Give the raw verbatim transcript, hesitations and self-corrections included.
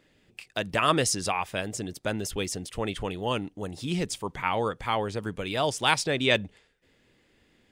Adames' offense, and it's been this way since twenty twenty-one, when he hits for power, it powers everybody else. Last night he had